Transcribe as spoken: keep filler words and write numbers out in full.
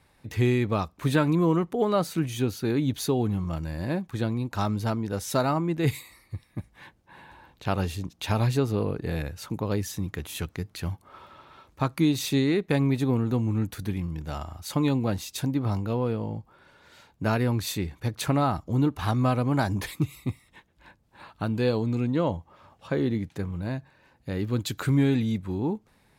대박. 부장님이 오늘 보너스를 주셨어요. 입사 오 년 만에. 부장님 감사합니다. 사랑합니다. 잘하시, 잘하셔서 예, 성과가 있으니까 주셨겠죠. 박규희 씨, 백뮤직 오늘도 문을 두드립니다. 성영관 씨, 천디 반가워요. 나령 씨, 백천아 오늘 반말하면 안 되니? 안 돼요. 오늘은요 화요일이기 때문에 예, 이번 주 금요일 이 부